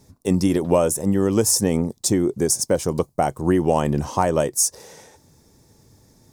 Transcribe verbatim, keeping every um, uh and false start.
Indeed it was. And you were listening to this special Look Back, Rewind and Highlights.